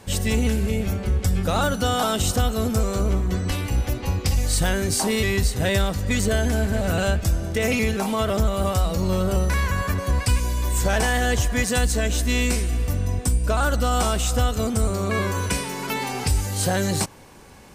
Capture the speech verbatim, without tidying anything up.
Qardaş dağını sensiz həyat bizə deyil maraqlı. Fələk bizə çəkdi qardaş dağını sensiz